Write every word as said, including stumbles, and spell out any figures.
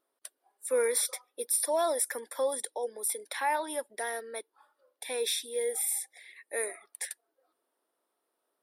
First, its soil is composed almost entirely of diatomaceous earth.